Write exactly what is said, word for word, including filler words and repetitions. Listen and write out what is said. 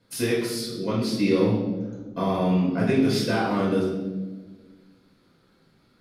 six, one steal. Um, I think the stat line does